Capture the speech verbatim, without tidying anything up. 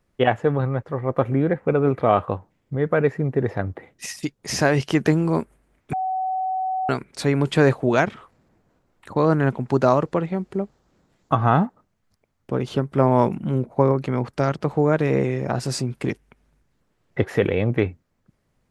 ¿Qué hacemos en nuestros ratos libres fuera del trabajo? Me parece interesante. Sí, ¿sabes qué tengo? Bueno, soy mucho de jugar. Juego en el computador, por ejemplo. Ajá. Por ejemplo, un juego que me gusta harto jugar es Assassin's Creed. Excelente.